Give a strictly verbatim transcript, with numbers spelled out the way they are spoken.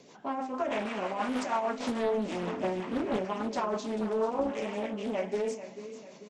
Uh, for good, I mean, a long George, you know, and, and you know, long George, you know, and then you have this